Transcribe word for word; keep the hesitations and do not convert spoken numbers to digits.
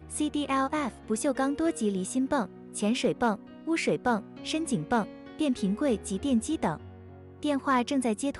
C D L F 不锈钢多级离心泵、潜水泵、污水泵、深井泵、电瓶柜及电机等。电话正在接通。